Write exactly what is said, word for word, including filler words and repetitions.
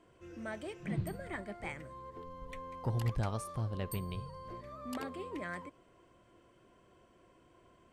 මගේ ප්‍රථම රඟපෑම. කොහොමද අවස්ථාව ලැබෙන්නේ? මගේ ඥාති